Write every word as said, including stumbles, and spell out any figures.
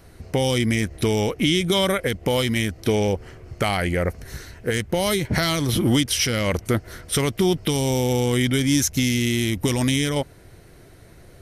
poi metto Igor e poi metto Tiger. E poi Hell with Shirt, soprattutto i due dischi, quello nero